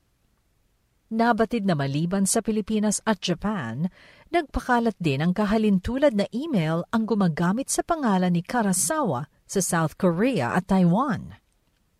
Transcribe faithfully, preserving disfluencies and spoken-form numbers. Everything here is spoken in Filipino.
Nabatid na maliban sa Pilipinas at Japan, nagpakalat din ang kahalintulad na email ang gumagamit sa pangalan ni Karasawa sa South Korea at Taiwan.